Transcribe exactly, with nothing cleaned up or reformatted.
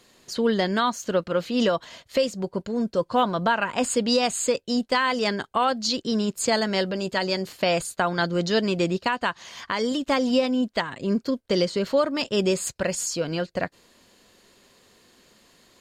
sul nostro profilo facebook.com barra sbs Italian. Oggi inizia la Melbourne Italian Festa, una due giorni dedicata all'italianità in tutte le sue forme ed espressioni, oltre a